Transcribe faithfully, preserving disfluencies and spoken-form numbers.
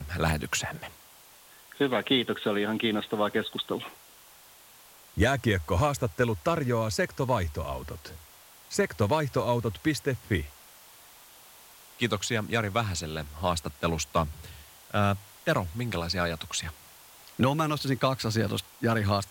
lähetykseemme. Hyvä, kiitoksia. Oli ihan kiinnostavaa keskustelua. Jääkiekko-haastattelu tarjoaa Sekto-vaihtoautot. sektovaihtoautot piste fi. Kiitoksia Jari Vähäselle haastattelusta. Ää, Tero, minkälaisia ajatuksia? No mä nostaisin kaksi asiaa tuosta Jari